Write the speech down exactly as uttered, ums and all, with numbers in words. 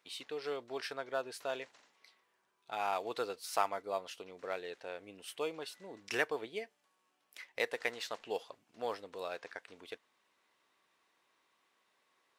Миссии тоже больше награды стали. А вот этот самое главное, что не убрали, это минус стоимость. Ну, для ПВЕ это, конечно, плохо. Можно было это как-нибудь...